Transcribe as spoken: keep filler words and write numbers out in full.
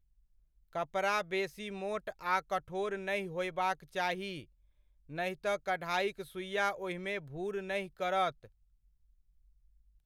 कपड़ा बेसी मोट आ कठोर नहि होयबाक चाही, नहि तऽ कढ़ाइक सुइआ ओहिमे भूर नहि करत।